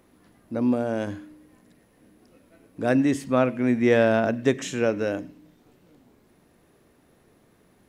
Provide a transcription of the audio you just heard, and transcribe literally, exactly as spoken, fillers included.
ನಮ್ಮ ಗಾಂಧಿ ಸ್ಮಾರಕ ನಿಧಿಯ ಅಧ್ಯಕ್ಷರಾದ